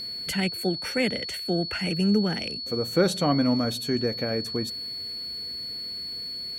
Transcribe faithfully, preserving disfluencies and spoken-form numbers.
take full credit for paving the way. For the first time in almost two decades, we've